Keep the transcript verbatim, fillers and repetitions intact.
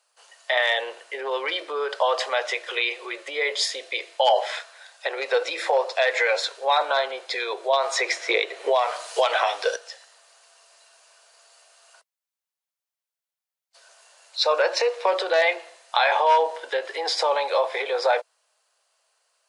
and it will reboot automatically with D H C P off and with the default address one ninety-two dot one sixty-eight dot one dot one hundred. So that's it for today. I hope that installing of Helios I P